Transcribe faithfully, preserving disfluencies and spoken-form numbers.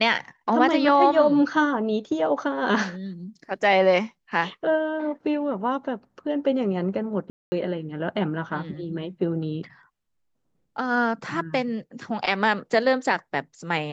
เนี่ยอ๋อมัธยสมัยมัธยมมค่ะหนีเที่ยวค่ะ อืมเข้าใจเลยค่ะ เออฟิลแบบว่าแบบเพื่อนเป็นอย่างนั้นกันหมดเลยอะไรอย่างเงี้ยแล้วแอมล่ะอืคะมีไหมมฟิลนี้เอ่อถ้าเป็นอ่าของแอมอะจะเริ่มจากแบบสมัย